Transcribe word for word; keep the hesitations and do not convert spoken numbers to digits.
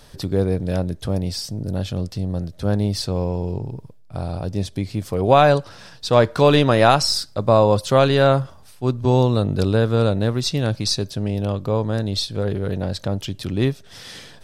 together in the under twenties, in the national team under twenty. So uh, I didn't speak to him for a while. So I called him, I asked about Australia, football and the level and everything. And he said to me, you know, go man, it's a very, very nice country to live.